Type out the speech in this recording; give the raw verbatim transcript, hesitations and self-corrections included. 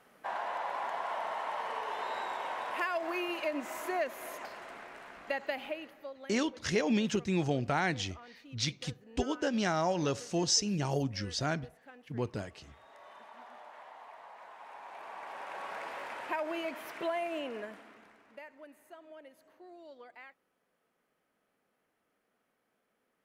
Eu realmente eu tenho vontade de que toda a minha aula fosse em áudio, sabe? Deixa eu botar aqui.